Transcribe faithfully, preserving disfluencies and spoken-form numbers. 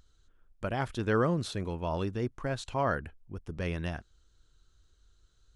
But after their own single volley they pressed hard with the bayonet.